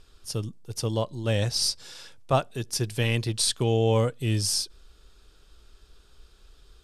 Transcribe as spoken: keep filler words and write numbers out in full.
It's a, it's a lot less, but its advantage score is